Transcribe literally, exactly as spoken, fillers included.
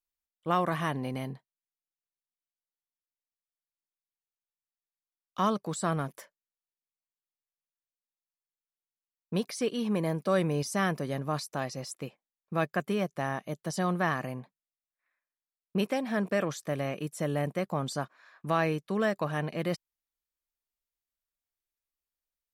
Laura Hänninen. Alkusanat. Miksi ihminen toimii sääntöjen vastaisesti, vaikka tietää, että se on väärin? Miten hän perustelee itselleen tekonsa, vai tuleeko hän edes